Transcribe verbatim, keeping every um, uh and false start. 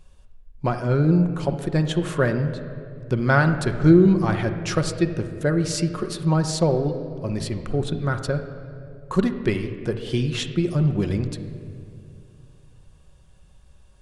My own confidential friend, the man to whom I had trusted the very secrets of my soul on this important matter, could it be that he should be unwilling to